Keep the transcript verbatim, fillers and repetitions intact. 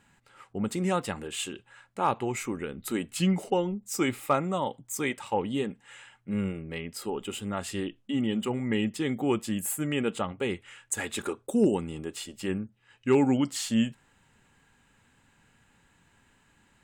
我们今天要讲的是大多数人最惊慌、最烦恼、最讨厌，嗯，没错，就是那些一年中没见过几次面的长辈，在这个过年的期间，犹如其